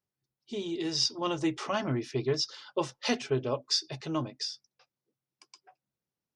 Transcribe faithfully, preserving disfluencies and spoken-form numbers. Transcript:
He is one of the primary figures of heterodox economics.